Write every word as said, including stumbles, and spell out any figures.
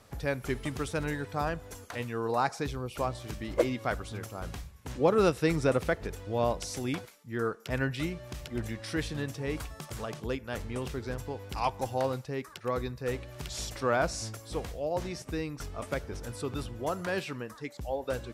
ten, fifteen percent of your time, and your relaxation response should be eighty-five percent of your time. What are the things that affect it? Well, sleep, your energy, your nutrition intake, like late night meals, for example, alcohol intake, drug intake, stress. So all these things affect this. And so this one measurement takes all of that into